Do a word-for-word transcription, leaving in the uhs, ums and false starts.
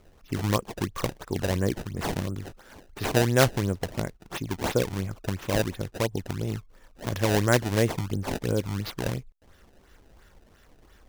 She's much too practical by nature, Mister London, to say nothing of the fact that she would certainly have confided her trouble to me, had her imagination been stirred in this way.